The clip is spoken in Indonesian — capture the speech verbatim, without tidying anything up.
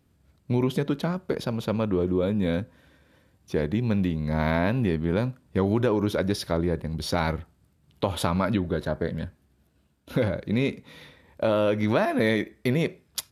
Ngurusnya tuh capek sama-sama dua-duanya. Jadi mendingan dia bilang, ya udah urus aja sekalian yang besar. Toh sama juga capeknya. Ini uh, gimana ya? Ini